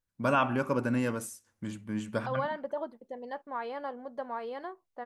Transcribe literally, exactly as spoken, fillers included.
بلعب لياقة بدنية بس، مش مش بحب. اولا بتاخد فيتامينات معينة لمدة معينة؟